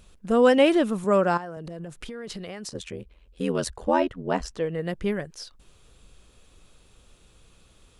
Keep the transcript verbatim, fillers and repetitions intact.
Though a native of Rhode Island and of Puritan ancestry, he was quite Western in appearance.